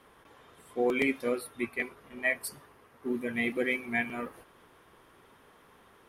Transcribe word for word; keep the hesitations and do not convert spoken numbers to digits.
Foley thus became annexed to the neighbouring manor.